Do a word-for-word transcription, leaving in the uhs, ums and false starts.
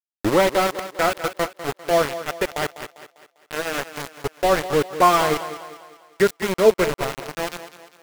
Whether that reporting, reporting was by just being open about it.